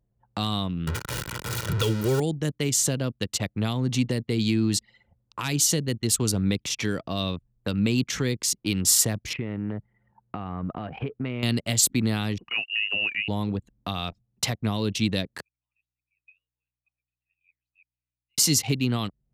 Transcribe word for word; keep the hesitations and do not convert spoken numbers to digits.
um, the world that they set up, the technology that they use. I said that this was a mixture of The Matrix, Inception, um, a Hitman, espionage, along with uh, technology that this is hitting on